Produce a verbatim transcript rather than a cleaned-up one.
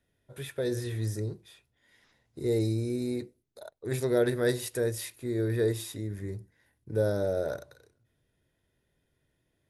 para os países vizinhos. E aí, os lugares mais distantes que eu já estive da,